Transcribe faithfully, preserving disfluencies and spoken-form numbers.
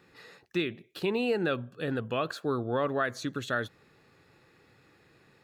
Dude, Kenny and the and the Bucks were worldwide superstars.